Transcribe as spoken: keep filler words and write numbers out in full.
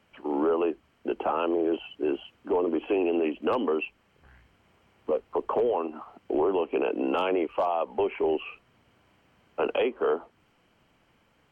really the timing is, is going to be seen in these numbers. But for corn, we're looking at ninety-five bushels an acre